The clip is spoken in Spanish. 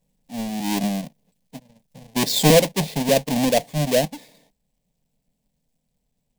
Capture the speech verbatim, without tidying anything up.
y de suerte llegué a primera fila.